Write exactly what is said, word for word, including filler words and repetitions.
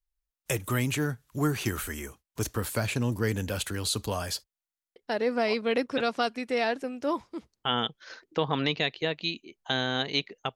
At Grainger, we're here for you with professional-grade industrial supplies. अरे भाई बड़े खुराफाती थे यार तुम तो। हाँ, तो हमने क्या किया कि आ, एक अब